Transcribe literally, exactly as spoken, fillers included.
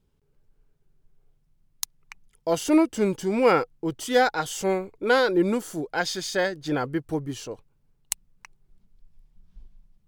Ɔsono tuntum a otua aso na ne nufu ahyehyɛ gyina bepɔw bi so.